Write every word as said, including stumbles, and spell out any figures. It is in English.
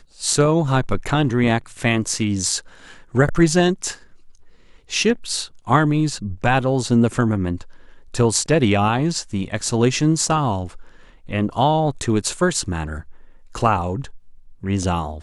So hypochondriac fancies represent ships, armies, battles in the firmament, till steady eyes the exhalation solve, and all to its first matter, cloud, resolve.